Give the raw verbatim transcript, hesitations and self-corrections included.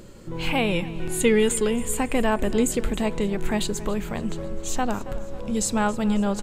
Hey, seriously, suck it up, at least you protected your precious boyfriend. Shut up. You smiled when you noticed